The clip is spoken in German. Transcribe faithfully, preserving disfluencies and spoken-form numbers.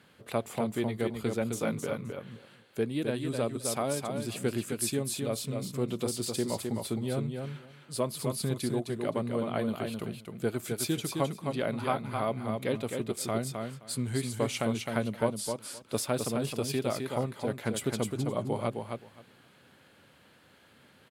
Plattform weniger präsent sein werden. Wenn jeder User bezahlt, um sich verifizieren zu lassen, würde das System auch funktionieren. Sonst funktioniert die Logik aber nur in eine Richtung. Verifizierte Konten, die einen Haken haben und Geld dafür bezahlen, sind höchstwahrscheinlich keine Bots. Das heißt aber nicht, dass jeder Account, der kein Twitter Blue Abo hat,